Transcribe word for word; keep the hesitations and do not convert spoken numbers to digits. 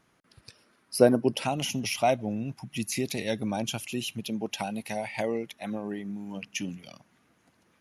Seine botanischen Beschreibungen publizierte er gemeinschaftlich mit dem Botaniker Harold Emery Moore Junior